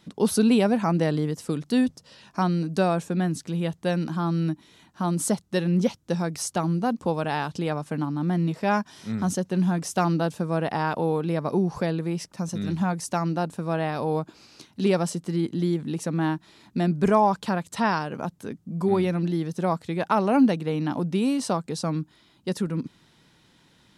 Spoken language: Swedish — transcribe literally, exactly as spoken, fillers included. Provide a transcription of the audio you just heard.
Och så lever han det livet fullt ut. Han dör för mänskligheten. Han, han sätter en jättehög standard på vad det är att leva för en annan människa. Mm. Han sätter en hög standard för vad det är att leva osjälviskt. Han sätter mm. en hög standard för vad det är att leva sitt liv liksom med, med en bra karaktär. Att gå mm. genom livet rakryggad. Alla de där grejerna. Och det är saker som jag tror de...